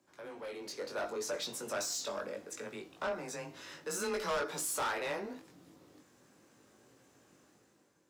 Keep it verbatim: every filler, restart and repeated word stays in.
I've been waiting to get to that blue section since I started. It's going to be amazing. This is in the color Poseidon.